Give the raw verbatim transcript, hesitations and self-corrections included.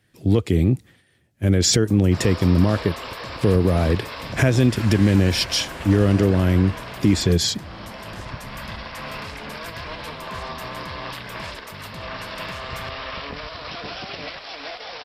looking and has certainly taken the market for a ride hasn't diminished your underlying thesis.